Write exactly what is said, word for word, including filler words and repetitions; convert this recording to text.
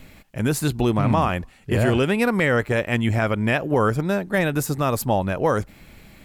And this just blew my mm. mind. If yeah. you're living in America and you have a net worth, and then, granted, this is not a small net worth,